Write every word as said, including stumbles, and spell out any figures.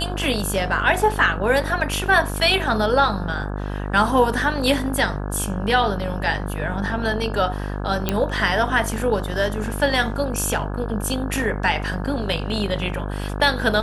精致一些吧。而且法国人他们吃饭非常的浪漫，然后他们也很讲情调的那种感觉。然后他们的那个呃牛排的话，其实我觉得就是分量更小、更精致，摆盘更美丽的这种，但可能